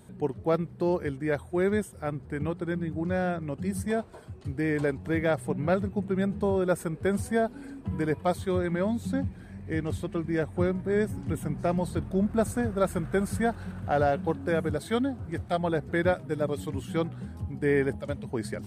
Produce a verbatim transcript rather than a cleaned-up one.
por cuanto el día jueves, ante no tener ninguna noticia de la entrega formal del cumplimiento de la sentencia del espacio eme once, eh, nosotros el día jueves presentamos el cúmplice de la sentencia a la Corte de Apelaciones y estamos a la espera de la resolución del estamento judicial.